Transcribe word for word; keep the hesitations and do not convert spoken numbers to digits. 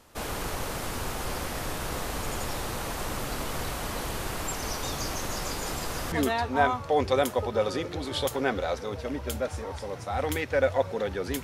Nem, pont ha nem kapod el az impulzust, akkor nem rázd, de hogyha mit beszélek szaladsz három méterre, akkor adja az impulzust.